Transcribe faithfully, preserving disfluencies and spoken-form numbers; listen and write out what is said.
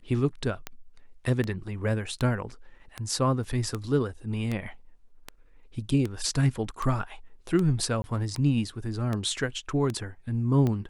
He looked up, evidently rather startled, and saw the face of Lilith in the air. He gave a stifled cry, threw himself on his knees with his arms stretched towards her, and moaned,